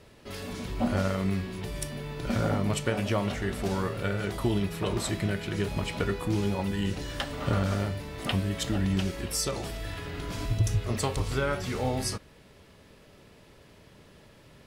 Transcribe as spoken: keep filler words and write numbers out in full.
um, uh, much better geometry for uh, cooling flow, so you can actually get much better cooling on the uh, on the extruder unit itself. On top of that, you also